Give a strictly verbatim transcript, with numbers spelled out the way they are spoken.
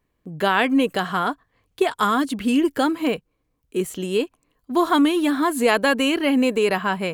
Guard نے کہا کہ آج بھیڑ کم ہے، اس لیے وہ ہمیں یہاں زیادہ دیر رہنے دے رہا ہے۔